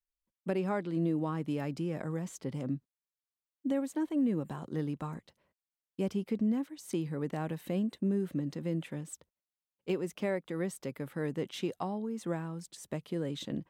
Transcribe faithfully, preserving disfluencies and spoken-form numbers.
But he hardly knew why the idea arrested him. There was nothing new about Lily Bart, yet he could never see her without a faint movement of interest. It was characteristic of her that she always roused speculation,